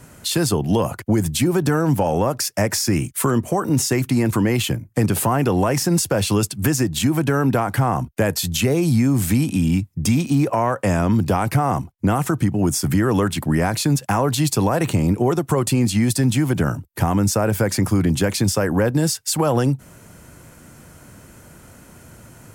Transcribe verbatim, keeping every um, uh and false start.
Chiseled look with Juvederm Volux X C for important safety information. And to find a licensed specialist, visit Juvederm dot com. That's J U V E D E R M dot com. Not for people with severe allergic reactions, allergies to lidocaine, or the proteins used in Juvederm. Common side effects include injection site redness, swelling,